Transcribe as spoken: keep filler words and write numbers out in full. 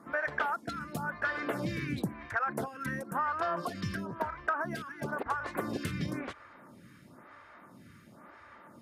मेरे काका लागाइली खेला चले भालो बच्चा मरता है यार भागी